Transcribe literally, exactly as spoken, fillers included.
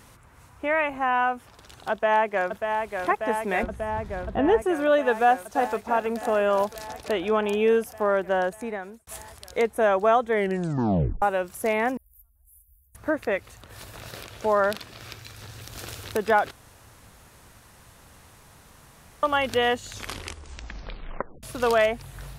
Here I have a bag of, a bag of cactus bag mix, of, bag of, and this is really the best type of potting soil that you want to use for the sedums. It's a well-draining lot of sand, perfect for the drought. My dish most of the way.